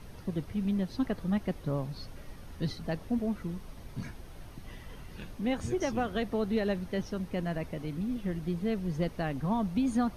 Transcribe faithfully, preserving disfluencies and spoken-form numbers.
depuis mille neuf cent quatre-vingt-quatorze. Monsieur Dacron, bonjour. Merci, Merci. d'avoir répondu à l'invitation de Canal Académie. Je le disais, vous êtes un grand byzantin.